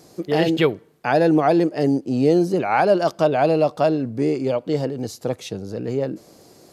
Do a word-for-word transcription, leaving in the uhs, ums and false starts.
يعيش جو. على المعلم أن ينزل على الأقل على الأقل بيعطيها الانستركشنز اللي هي